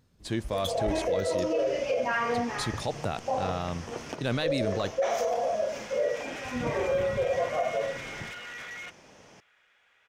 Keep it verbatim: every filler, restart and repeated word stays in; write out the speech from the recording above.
Too fast, too explosive to, to cop that. Um, you know, maybe even Blake...